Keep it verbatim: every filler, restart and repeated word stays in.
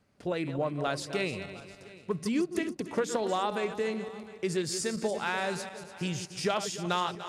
played one less game. But do you think the Chris Olave thing is as simple as he's just not